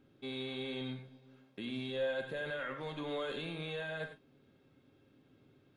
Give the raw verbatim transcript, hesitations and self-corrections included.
إياك نعبد وإياك